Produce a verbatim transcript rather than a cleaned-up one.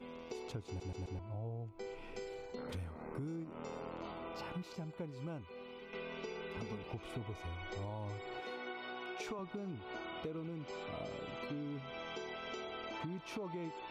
스쳐지는 어 그래요. 그 잠시 잠깐이지만 한번 곱씹어 보세요. 어, 추억은 때로는 어, 그, 그 추억의